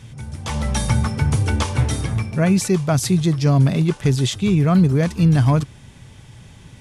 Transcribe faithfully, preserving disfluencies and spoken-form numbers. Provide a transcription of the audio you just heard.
رئیس بسیج جامعه پزشکی ایران میگوید این نهاد